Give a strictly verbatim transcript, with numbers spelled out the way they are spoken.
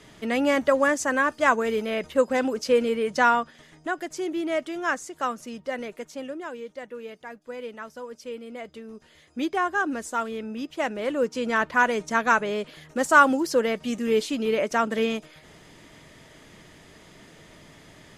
နိုင်ငံတဝန်းဆန္ဒပြပွဲတွေနဲ့ဖြိုခွဲမှုအခြေအနေတွေအကြောင်းနောက်ကချင်ပြည်နယ်အတွင်းကစစ်ကောင်စီတပ်နဲ့ကချင်လွတ်မြောက်ရေးတပ်တို့ရဲ့တိုက်ပွဲတွေနောက်ဆုံးအခြေအနေနဲ့အတူမီတာကမဆောင်ရင်မီးဖြတ်မယ်လို့ကြေညာထားတဲ့ကြားကပဲမဆောင်ဘူးဆိုတဲ့ပြည်သူတွေရှိနေတဲ့အကြောင်းသတင်း